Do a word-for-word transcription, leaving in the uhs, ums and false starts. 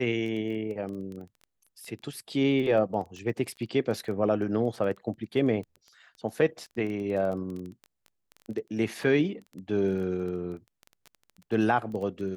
C'est euh, c'est tout ce qui est. Euh, bon, je vais t'expliquer parce que voilà, le nom, ça va être compliqué, mais c'est en fait des, euh, des- les feuilles de, de l'arbre de,